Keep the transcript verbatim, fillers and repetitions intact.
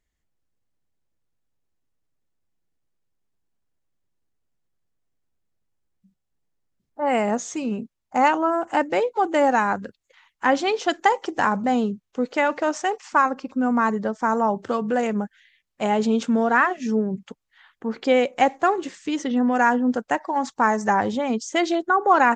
É, assim, ela é bem moderada. A gente até que dá bem, porque é o que eu sempre falo aqui com meu marido, eu falo, ó, o problema é a gente morar junto, porque é tão difícil de morar junto até com os pais da gente. Se a gente não morar